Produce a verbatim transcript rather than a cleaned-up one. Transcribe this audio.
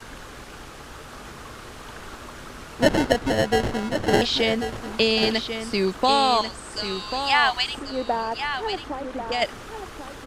Mission in Sioux Falls. Yeah, waiting. Yeah, waiting to get